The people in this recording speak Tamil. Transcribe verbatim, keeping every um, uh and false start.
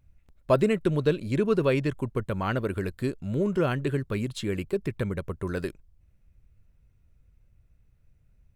பதினெட்டு முதல் இருபது வயதிற்குட்பட்ட மாணவர்களுக்கு மூன்று ஆண்டுகள் பயிற்சி அளிக்க திட்டமிடப்பட்டுள்ளது.